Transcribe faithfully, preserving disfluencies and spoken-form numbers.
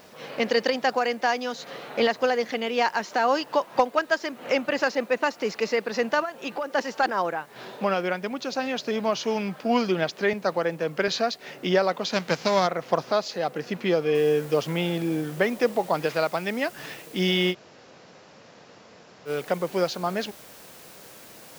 Entre treinta y cuarenta años en la Escuela de Ingeniería hasta hoy, ¿con cuántas em empresas empezasteis que se presentaban y cuántas están ahora? Bueno, durante muchos años tuvimos un pool de unas treinta a cuarenta empresas y ya la cosa empezó a reforzarse a principios de dos mil veinte, poco antes de la pandemia, y el campo de fútbol San Mamés